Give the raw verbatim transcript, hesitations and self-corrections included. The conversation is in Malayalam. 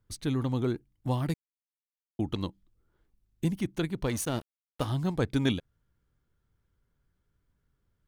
ഹോസ്റ്റലുടമകൾ വാടക കൂട്ടുന്നു, എനിക്ക് ഇത്രയ്ക്ക് പൈസ താങ്ങാൻ പറ്റുന്നില്ല.